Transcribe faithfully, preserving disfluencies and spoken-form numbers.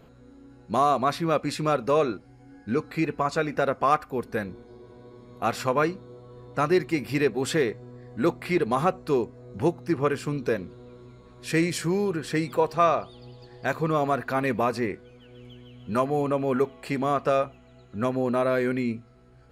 মা, মাসিমা, পিসিমার দল লক্ষ্মীর পাঁচালি তারা পাঠ করতেন, আর সবাই তাদেরকে ঘিরে বসে লক্ষ্মীর মাহাত্ম্য ভক্তিভরে শুনতেন। সেই সুর, সেই কথা এখনো আমার কানে বাজে। নমো নমো লক্ষ্মী মাতা, নমো নারায়ণী,